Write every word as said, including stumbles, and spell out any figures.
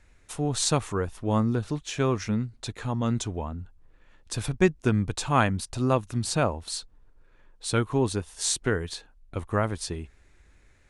For suffereth one little children to come unto one, to forbid them betimes to love themselves, so causeth spirit of gravity.